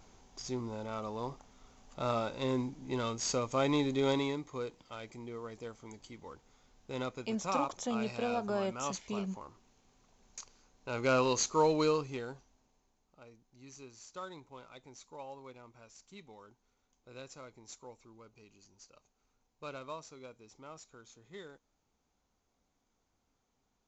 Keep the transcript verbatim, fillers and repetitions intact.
zoom that out a little. Uh, and you know, so if I need to do any input, I can do it right there from the keyboard. Then up at the top, I have my mouse platform. Now I've got a little scroll wheel here. I use it as a starting point. I can scroll all the way down past the keyboard, but that's how I can scroll through web pages and stuff. But I've also got this mouse cursor here.